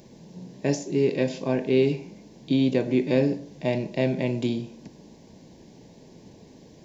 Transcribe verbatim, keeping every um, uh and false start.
S A F R A E W L and M N D